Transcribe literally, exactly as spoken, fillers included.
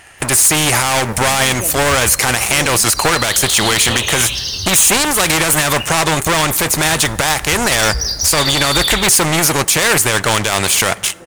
to see how Brian Flores kind of handles his quarterback situation, because he seems like he doesn't have a problem throwing Fitzmagic back in there. So, you know, there could be some musical chairs there going down the stretch.